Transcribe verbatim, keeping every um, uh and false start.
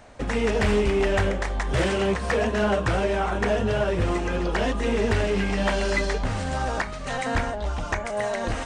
غديرية غيرك فدا بايع لنا يوم الغديرية.